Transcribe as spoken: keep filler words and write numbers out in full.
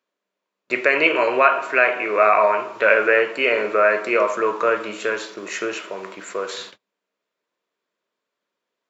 Depending on what flight you are on, the availability and variety of local dishes to choose from differs.